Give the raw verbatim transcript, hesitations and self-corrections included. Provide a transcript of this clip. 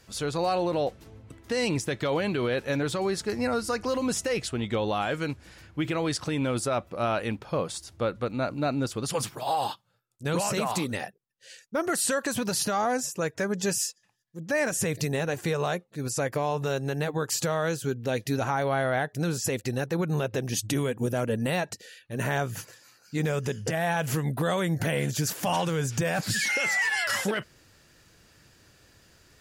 So there's a lot of little things that go into it, and there's always, you know, it's like little mistakes when you go live, and we can always clean those up uh, in post, but but not not in this one. This one's raw. No raw safety dog. net. Remember Circus with the Stars? Like they would just, they had a safety net, I feel like. It was like all the, the network stars would like do the high wire act, and there was a safety net. They wouldn't let them just do it without a net and have, you know, the dad from Growing Pains just fall to his death. Crip.